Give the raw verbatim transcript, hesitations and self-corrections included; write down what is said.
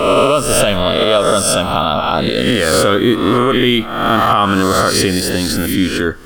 It runs the same way. Yeah, it runs the same kind of. Yeah, so it, it would be uncommon to start seeing these things in the future.